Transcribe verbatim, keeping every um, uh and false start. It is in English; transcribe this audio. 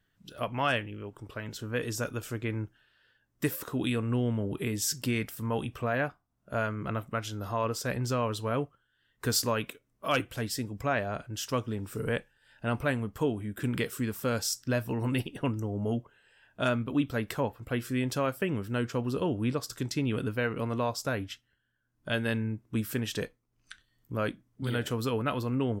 Uh, my only real complaints with it is that the friggin' difficulty on normal is geared for multiplayer, um, and I imagine the harder settings are as well. Because, like, I play single player and struggling through it, and I'm playing with Paul, who couldn't get through the first level on the, on normal. Um, but we played co-op and played through the entire thing with no troubles at all. We lost a continue at the very on the last stage, and then we finished it like with yeah. no troubles at all, and that was on normal.